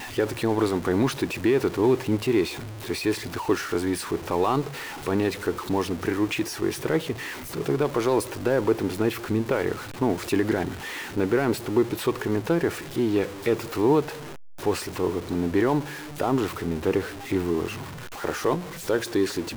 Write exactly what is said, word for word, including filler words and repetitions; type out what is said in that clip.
Я таким образом пойму, что тебе этот опыт интересен. То есть, если ты хочешь развить свой талант, понять, как можно приручить свои страхи, то тогда, пожалуйста, дай об этом знать в комментариях, ну, в Телеграме. Набираем с тобой пятьсот комментариев, и я этот вывод, после того, как мы наберем, там же в комментариях и выложу. Хорошо? Так что, если тебе